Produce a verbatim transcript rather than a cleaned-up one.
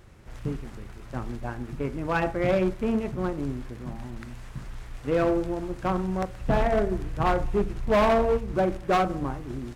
Sometimes getting vibrating at one inch long. The old woman come upstairs, hard to swallow, great God Almighty.